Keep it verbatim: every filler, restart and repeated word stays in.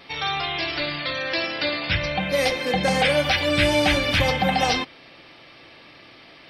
एक तरफ